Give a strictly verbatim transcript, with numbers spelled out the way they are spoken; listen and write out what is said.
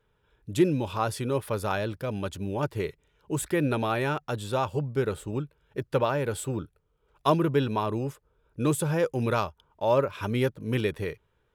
جن محاسن و فضائل کا مجموعہ تھے اس کے نمایاں اجزا حبّ رسول، اتباعِ رسول، امر بالمعروف، نصحِ امراء اور حمیت ملے تھے۔